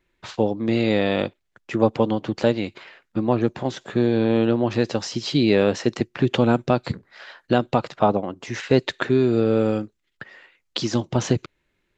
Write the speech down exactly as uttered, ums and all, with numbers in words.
formé, euh, tu vois, pendant toute l'année. Mais moi, je pense que le Manchester City, euh, c'était plutôt l'impact, l'impact, pardon, du fait que, euh, qu'ils ont passé